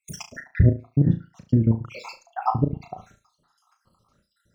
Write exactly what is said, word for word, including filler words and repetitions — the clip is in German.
Bildung